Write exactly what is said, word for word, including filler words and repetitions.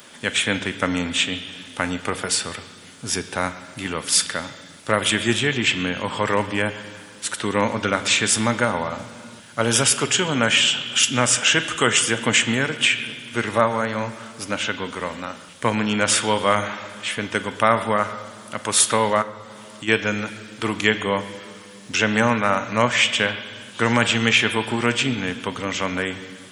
jak świętej pamięci pani profesor Zyta Gilowska. Wprawdzie wiedzieliśmy o chorobie, z którą od lat się zmagała, ale zaskoczyła nas, nas szybkość, z jaką śmierć wyrwała ją z naszego grona. Pomnij na słowa świętego Pawła, apostoła: jeden drugiego brzemiona noście, gromadzimy się wokół rodziny pogrążonej